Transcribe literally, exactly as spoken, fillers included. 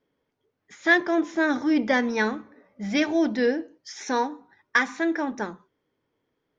cinquante-cinq rue d'Amiens, zéro deux, cent à Saint-Quentin